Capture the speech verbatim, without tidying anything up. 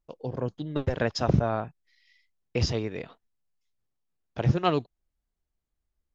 o rotundamente rechaza esa idea. Parece una locura.